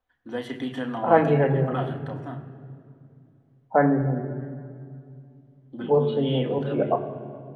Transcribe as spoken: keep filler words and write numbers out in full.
वैसे टीचर ना हाँ होता जी, तो हाँ मैं जी, भी हाँ पढ़ा जी। सकता हूँ ना। हाँ जी, हाँ जी। बहुत बिल्कुल, सही यही है, होता है ओके भाई। अ